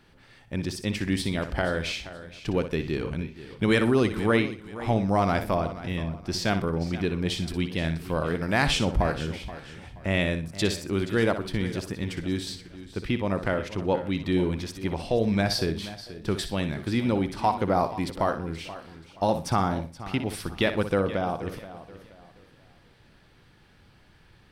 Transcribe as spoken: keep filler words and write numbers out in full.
and just introducing our parish to what they do. And you know, we had a really great home run, I thought, in December when we did a missions weekend for our international partners. And just it was a great opportunity just to introduce the people in our parish to what we do and just to give a whole message to explain that. Because even though we talk about these partners all the time, people forget what they're about.